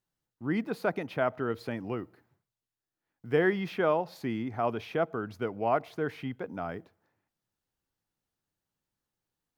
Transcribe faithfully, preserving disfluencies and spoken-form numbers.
Read the second chapter of Saint Luke. There you shall see how the shepherds that watch their sheep at night